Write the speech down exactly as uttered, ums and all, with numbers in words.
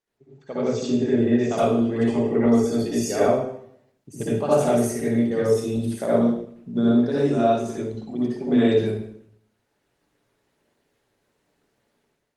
ficava assistindo T V, sábado de manhã tinha uma programação especial, e sempre passava esse Kenan e Kel, assim, a gente ficava dando muita risada, assim, muito, muito comédia.